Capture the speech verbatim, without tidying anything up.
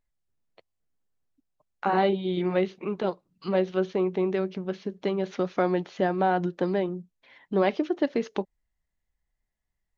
Aí, mas então, mas você entendeu que você tem a sua forma de ser amado também? Não é que você fez pouco.